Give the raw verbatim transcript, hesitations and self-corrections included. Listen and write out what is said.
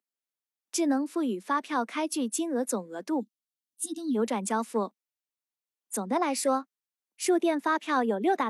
智能付与发票开具金额总额度，自动流转交付。总的来说，数电发票有六大